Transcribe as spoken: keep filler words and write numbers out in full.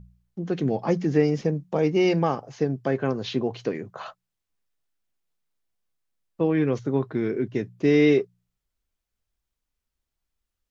その時も相手全員先輩で、まあ先輩からのしごきというか、そういうのをすごく受けて、